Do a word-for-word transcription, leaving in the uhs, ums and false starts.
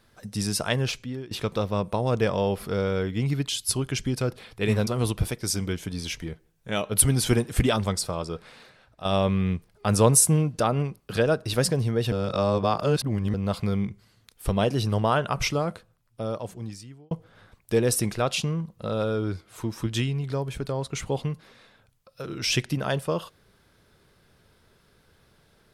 dieses eine Spiel, ich glaube, da war Bauer, der auf äh, Ginkiewicz zurückgespielt hat, der den dann einfach so perfektes Sinnbild für dieses Spiel. Ja. Zumindest für, den, für die Anfangsphase. Ähm, ansonsten dann relativ, ich weiß gar nicht in welcher, äh, war alles nach einem vermeintlichen normalen Abschlag äh, auf Unisivo. Der lässt ihn klatschen. Äh, Fulgini, glaube ich, wird da ausgesprochen. Äh, schickt ihn einfach.